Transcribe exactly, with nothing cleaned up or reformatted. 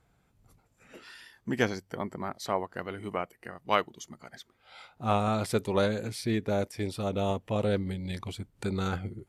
Mikä se sitten on tämä sauvakävelyn hyvää tekevä vaikutusmekanismi? Ää, se tulee siitä, että siinä saadaan paremmin niin kuin sitten nämä